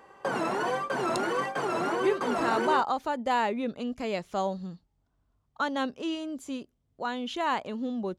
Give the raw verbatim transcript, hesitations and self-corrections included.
Wim mpaabɔ a ɔfa da a wim nkɛyɛ fɛw ho. Ɔnam iyi nti, wanhwɛ a ehu mbɔ